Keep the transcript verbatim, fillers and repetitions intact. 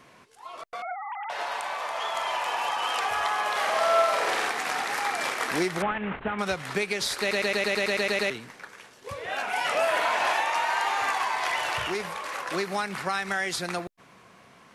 We've won some of the biggest states. We've, we've won primaries in the